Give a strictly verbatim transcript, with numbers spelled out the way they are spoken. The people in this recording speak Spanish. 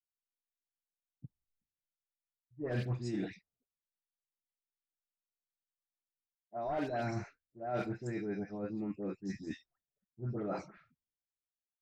Sí, es posible. Ah, hola. Claro que sí, te dejó un montón, sí, sí. Es verdad.